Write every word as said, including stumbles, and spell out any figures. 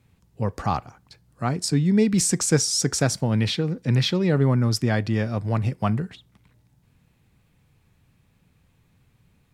or product, right? So you may be success, successful initially. Initially, everyone knows the idea of one-hit wonders.